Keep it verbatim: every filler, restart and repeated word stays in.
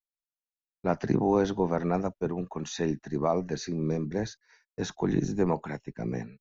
La tribu és governada per un consell tribal de cinc membres escollits democràticament.